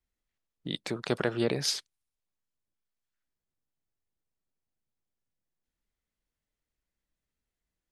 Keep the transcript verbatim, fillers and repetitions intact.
¿Y tú qué prefieres?